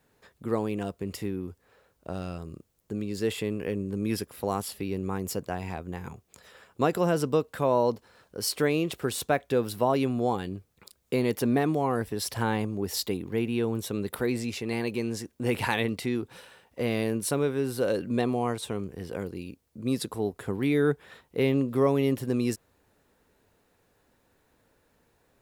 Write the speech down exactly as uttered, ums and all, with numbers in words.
growing up into um, the musician and the music philosophy and mindset that I have now. Michael has a book called Strange Perspectives, Volume one, and it's a memoir of his time with state radio and some of the crazy shenanigans they got into, and some of his uh, memoirs from his early musical career and growing into the music.